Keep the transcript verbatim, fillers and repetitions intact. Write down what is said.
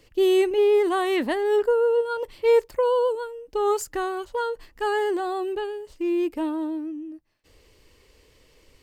Kimilai velgulan itroan toskahlav kai lambesigan.